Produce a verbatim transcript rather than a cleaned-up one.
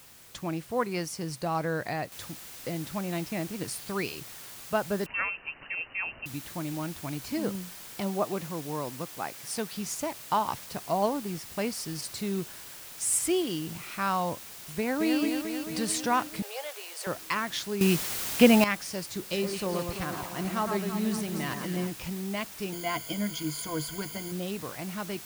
twenty forty is his daughter at tw- in twenty nineteen. I think it's three, but by the time she'd be twenty-one, twenty-two, mm. and what would her world look like? So he set off to all of these places to see how very, very, very distraught communities are actually getting access to a solar panel and how they're using that and then connecting that energy source with a neighbor and how they